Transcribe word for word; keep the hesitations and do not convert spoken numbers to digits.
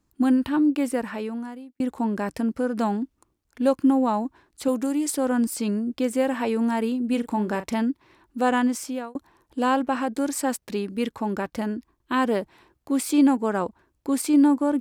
मोनथाम गेजेर हायुंआरि बिरखं गाथोनफोर दं, लखनऊआव चौधुरी चरण सिं गेजेर हायुंआरि बिरखं गाथोन, वाराणसीआव लाल बाहादुर शास्त्री बिरखं गाथोन आरो कुशीनगरआव कुशीनगर